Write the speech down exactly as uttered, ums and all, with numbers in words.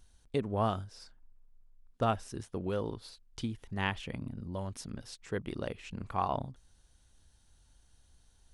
It was. Thus is the will's teeth-gnashing and lonesomest tribulation called.